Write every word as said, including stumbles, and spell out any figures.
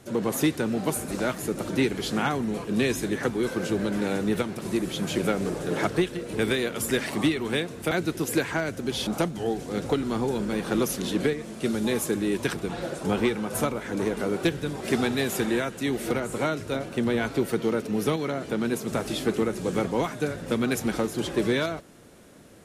ببسيطة مبسط إلى أقصى تقدير باش نعاونوا الناس اللي يحبوا يخرجوا من نظام تقديري باش يمشي نظام الحقيقي. هذا إصلاح كبير وهي فعدة إصلاحات باش نتبعوا كل ما هو ما يخلص الجباية، كما الناس اللي تخدم ما غير ما تصرح اللي هي قاعدة تخدم، كما الناس اللي يعطيوا فرات غالطة، كما يعطيوا فاتورات مزورة، ثم ناس ما تعطيش فاتورات بضربة واحدة، ثم ناس ما يخلصوش تي في إيه.